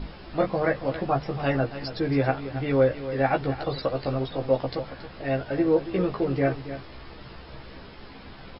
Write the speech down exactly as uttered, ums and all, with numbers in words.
marka hore waad ku baahsantahay inaad stuudiyaha V O A idaacaddu toos socoto nagu soo booqato adigoo iminka u diyaar